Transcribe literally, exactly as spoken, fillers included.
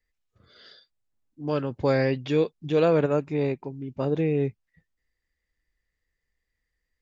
Bueno, pues yo, yo la verdad que con mi padre